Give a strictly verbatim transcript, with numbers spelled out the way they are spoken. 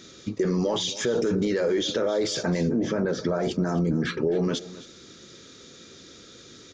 liegt im Mostviertel Niederösterreichs an den Ufern des gleichnamigen Stromes.